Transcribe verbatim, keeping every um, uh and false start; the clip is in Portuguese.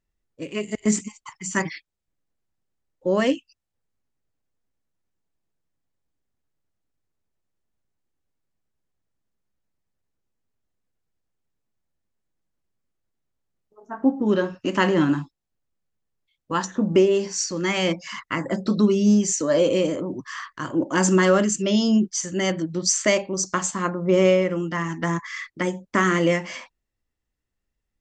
É- é- é- essa- Oi? Essa cultura italiana. Eu acho que o berço, né, a- é tudo isso, é, é, o- a- o- as maiores mentes, né, do- dos séculos passados vieram da, da, da Itália.